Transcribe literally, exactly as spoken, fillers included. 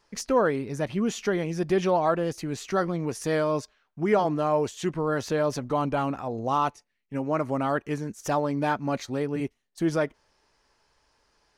story is that he was struggling. He's a digital artist. He was struggling with sales. We all know super rare sales have gone down a lot. You know, One of One Art isn't selling that much lately. So he's like,